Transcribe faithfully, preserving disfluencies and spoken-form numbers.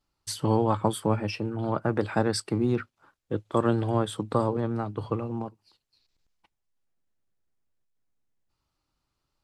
بس هو حظه وحش إن هو قابل حارس كبير، اضطر إن هو يصدها ويمنع دخولها المرمى.